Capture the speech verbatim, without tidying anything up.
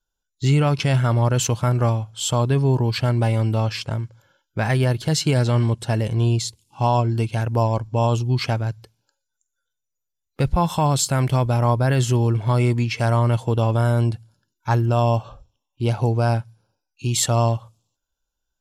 زیرا که هماره سخن را ساده و روشن بیان داشتم و اگر کسی از آن مطلع نیست حال دگر بار بازگو شود. به پا خواستم تا برابر ظلم‌های بیکران خداوند، الله، یهوه، عیسی،